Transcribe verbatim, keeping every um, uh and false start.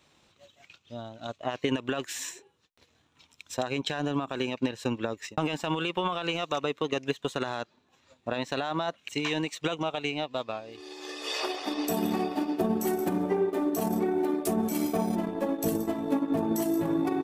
Yan, at atin na vlogs sa aking channel mga Kalingap, Nelson Vlogs. Hanggang sa muli po mga Kalingap, bye bye po, God bless po sa lahat. Maraming salamat, see you next vlog mga Kalingap, bye bye.